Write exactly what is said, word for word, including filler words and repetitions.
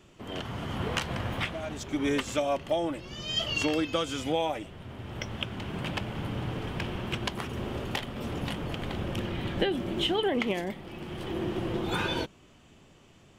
This could be his uh, opponent. Because all he does is lie. There's children here.